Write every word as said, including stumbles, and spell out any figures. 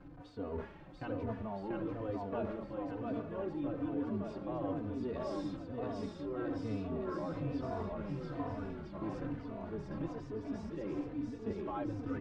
So, kind of so, jumping all over the place, but, but know the importance of this, this, this game for Arkansas. Listen, listen, Mississippi State is five and three.